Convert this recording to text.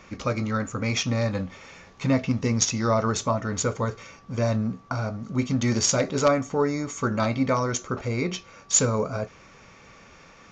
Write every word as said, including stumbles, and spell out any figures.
you plug in your information in and connecting things to your autoresponder and so forth, then um, we can do the site design for you for ninety dollars per page. So uh,